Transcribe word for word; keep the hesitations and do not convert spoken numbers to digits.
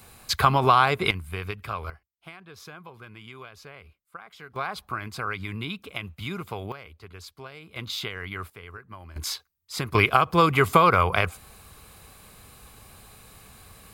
come alive in vivid color. Hand assembled in the U S A, Fracture glass prints are a unique and beautiful way to display and share your favorite moments. Simply upload your photo at